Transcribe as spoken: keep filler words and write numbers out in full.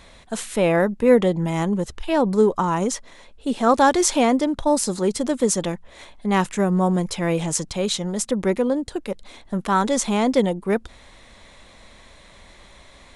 A fair, bearded man with pale blue eyes, he held out his hand impulsively to the visitor, and after a momentary hesitation Mister Briggerland took it and found his hand in a grip